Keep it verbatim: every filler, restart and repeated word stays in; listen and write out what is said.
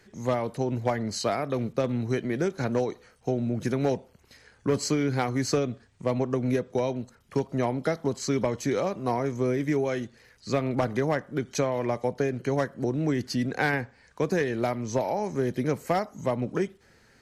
vào thôn Hoành, xã Đồng Tâm, huyện Mỹ Đức, Hà Nội hôm chín tháng một. Luật sư Hà Huy Sơn và một đồng nghiệp của ông thuộc nhóm các luật sư bào chữa nói với vê o a rằng bản kế hoạch được cho là có tên kế hoạch bốn mươi chín A có thể làm rõ về tính hợp pháp và mục đích.